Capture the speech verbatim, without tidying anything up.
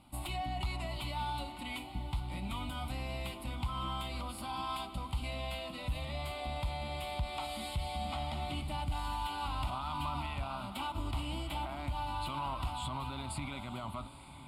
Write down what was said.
Fieri degli altri e non avete mai osato chiedere. Mamma mia, eh, sono, sono delle sigle che abbiamo fatto